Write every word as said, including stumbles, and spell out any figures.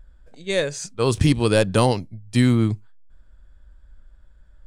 Yes. Those people that don't do